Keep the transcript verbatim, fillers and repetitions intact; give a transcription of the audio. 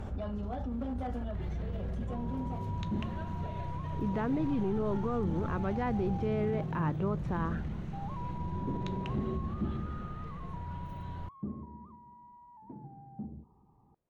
영유아 동반자동차 미션의 지정 생산. ìdá méjì nínú ọgọ́rùn-ún àbájáde jẹ́ àádọ́ta.